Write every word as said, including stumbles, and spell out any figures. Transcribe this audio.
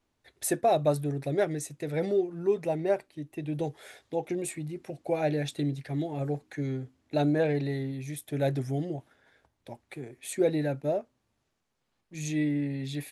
C'est pas à base de l'eau de la mer, mais c'était vraiment l'eau de la mer qui était dedans. Donc je me suis dit, pourquoi aller acheter le médicament alors que la mer, elle est juste là devant moi. Donc euh, je suis allé là-bas, j'ai j'ai